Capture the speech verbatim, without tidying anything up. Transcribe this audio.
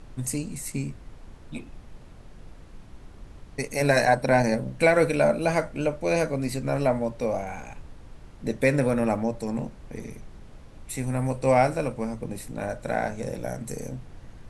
Sí, sí. Y- En la, atrás, eh, claro que la, la, la puedes acondicionar la moto a, depende, bueno, la moto, ¿no? Eh, si es una moto alta, lo puedes acondicionar atrás y adelante.